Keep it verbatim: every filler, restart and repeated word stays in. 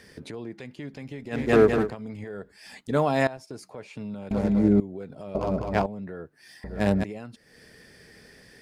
Julie, thank you, thank you again for, for coming here. You know, I asked this question uh, to you when, uh, on the calendar, and the answer